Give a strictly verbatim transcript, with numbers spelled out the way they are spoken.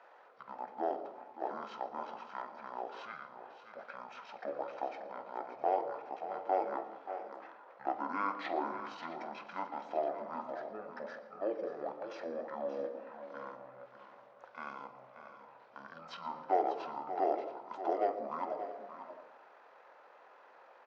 Y de verdad, parece a veces que, que así, porque si se toma el caso de Alemania, el caso de Italia, la derecha y el centro izquierda están en gobiernos juntos, no como episodio eh, eh, eh, incidental, accidental, están al gobierno